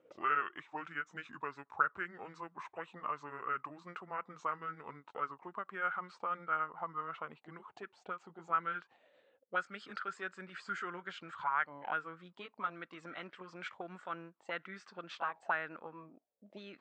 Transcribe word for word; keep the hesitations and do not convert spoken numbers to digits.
Äh, ich wollte jetzt nicht über so Prepping und so besprechen, also äh, Dosentomaten sammeln und also Klopapier hamstern, da haben wir wahrscheinlich genug Tipps dazu gesammelt. Was mich interessiert, sind die psychologischen Fragen. Also wie geht man mit diesem endlosen Strom von sehr düsteren Schlagzeilen um? Wie